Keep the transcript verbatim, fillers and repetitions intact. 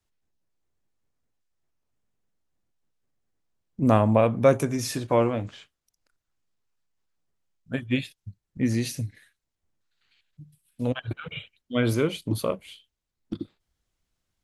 Não, vai, vai ter de existir powerbanks. Não existe. Existem. Não és Deus, não és Deus, não sabes?